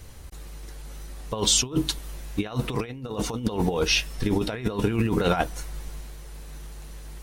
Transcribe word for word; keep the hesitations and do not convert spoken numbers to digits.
Pel sud hi ha el torrent de la Font del Boix, tributari del riu Llobregat.